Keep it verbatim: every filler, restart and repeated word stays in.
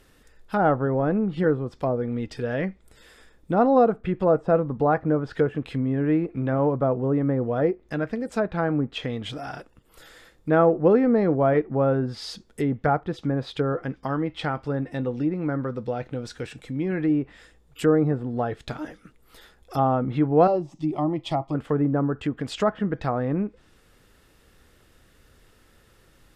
Hi everyone, here's what's bothering me today. Not a lot of people outside of the Black Nova Scotian community know about William A. White, and I think it's high time we change that. Now, William A. White was a Baptist minister, an army chaplain, and a leading member of the Black Nova Scotian community during his lifetime. Um, he was the army chaplain for the number two Construction Battalion.